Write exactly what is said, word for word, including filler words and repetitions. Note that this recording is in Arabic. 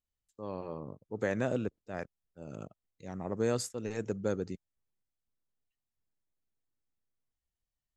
آه، ربع نقل بتاعت آه، يعني عربية يا اسطى اللي هي الدبابة دي.